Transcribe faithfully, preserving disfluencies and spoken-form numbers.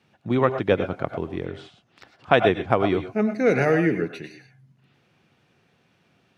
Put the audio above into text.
We worked together for a couple of years. Hi, David. How are you? I'm good. How are you, Richie?